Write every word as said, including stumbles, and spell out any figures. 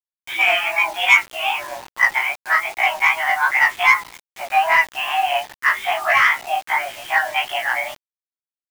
se refiere que a través de más de treinta años de democracia se tenga que asegurar esta decisión de que lo del